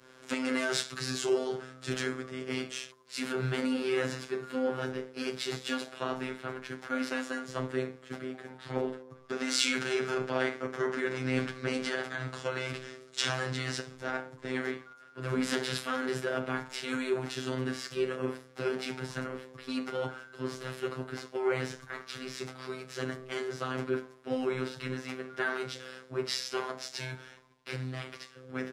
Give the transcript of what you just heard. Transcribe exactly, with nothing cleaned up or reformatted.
fingernails because it's all to do with the itch. See, for many years it's been thought that the itch is just part of the inflammatory process and something to be controlled. But this new paper by appropriately named Major and colleague challenges that theory. What the researchers found is that a bacteria which is on the skin of thirty percent of people called Staphylococcus aureus actually secretes an enzyme before your skin is even damaged, which starts to connect with